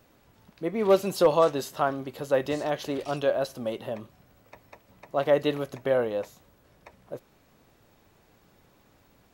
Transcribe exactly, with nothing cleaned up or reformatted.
Maybe it wasn't so hard this time because I didn't actually underestimate him. Like I did with the Barrios.